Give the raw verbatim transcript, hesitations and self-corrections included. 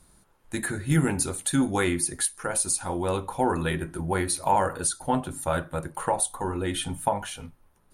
The coherence of two waves expresses how well correlated the waves are as quantified by the cross-correlation function.